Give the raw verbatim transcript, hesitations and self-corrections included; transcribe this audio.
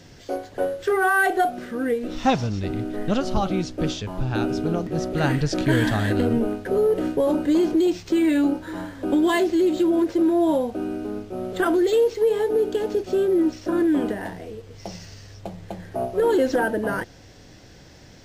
Try the priest. Heavenly. Not as hearty as Bishop, perhaps, but not as bland as curate either. And good for business, too. Always leaves you wanting more. Trouble is, we only get it in Sundays. Lawyers rather nice.